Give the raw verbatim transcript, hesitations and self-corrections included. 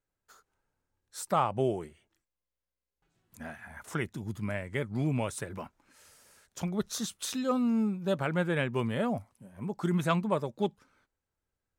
스타보이, 네, 플리트 우드맥의 루머스 앨범. 천구백칠십칠 년에 발매된 앨범이에요. 네, 뭐 그래미상도 받았고